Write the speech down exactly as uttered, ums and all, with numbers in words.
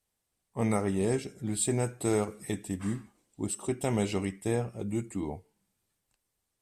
En Ariège, le sénateur est élu au scrutin majoritaire à deux tours.